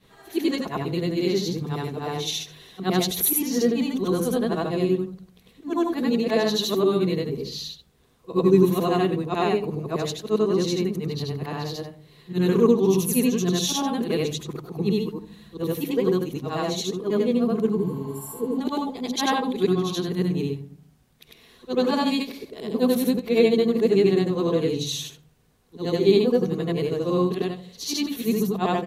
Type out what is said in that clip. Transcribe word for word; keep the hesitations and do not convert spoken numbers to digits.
Mas precisamente pela zona de Aveiro, nunca me encaixas falou a primeira vez. Ouviu falar do meu pai, como gosta toda a gente mesmo na casa, na rua pelos vecinos, na chora, mulheres, porque comigo, ele fica ali de baixo, ele nem me pergunta. Não, já muito longe da minha. A verdade é que não fui pequena nunca cadeira no valor a lixo. Ele é ele de uma maneira ou de outra, sempre fiz o par